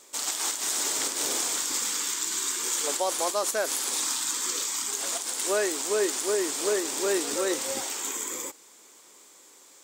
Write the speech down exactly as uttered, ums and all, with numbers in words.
Levante, manda certo. Ui, ui, ui, ui, ui, ui.